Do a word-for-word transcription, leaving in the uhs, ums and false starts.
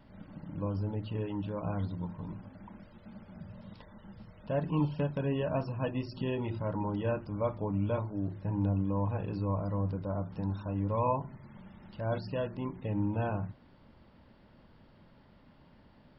لازمه که اینجا عرض بکنیم. در این فقره از حدیث که می‌فرماید و قل له ان الله اذا اراد بعبد خیرا که عرض کردیم ان